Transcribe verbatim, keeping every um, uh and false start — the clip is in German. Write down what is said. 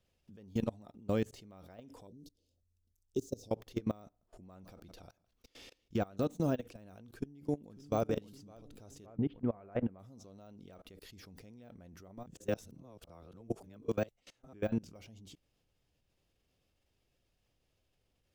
wenn hier noch ein neues Thema reinkommt, ist das Hauptthema Humankapital. Ja, ansonsten noch eine kleine Ankündigung, und zwar werde ich diesen Podcast jetzt nicht nur alleine machen, sondern ihr habt ja Kri schon kennengelernt, mein Drummer, der ist immer auf der Nummer, wir werden es wahrscheinlich nicht